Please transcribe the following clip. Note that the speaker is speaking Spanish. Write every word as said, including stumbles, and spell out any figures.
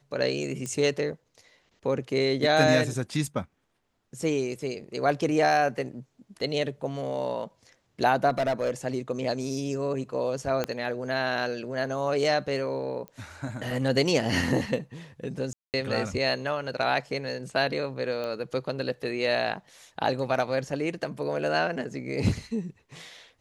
por ahí diecisiete, porque Y ya, tenías esa chispa. sí, sí, igual quería ten- tener como plata para poder salir con mis amigos y cosas, o tener alguna, alguna novia, pero eh, no tenía. Entonces me Claro. decían, no, no trabajes, no es necesario, pero después cuando les pedía algo para poder salir, tampoco me lo daban, así que